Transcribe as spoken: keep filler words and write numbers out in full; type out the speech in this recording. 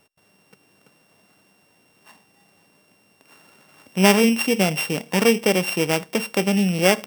La reincidència o reiteració d'actes que han iniciat